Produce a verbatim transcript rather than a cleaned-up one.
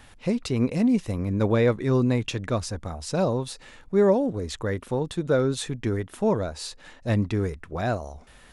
Hating anything in the way of ill-natured gossip ourselves, we are always grateful to those who do it for us, and do it well.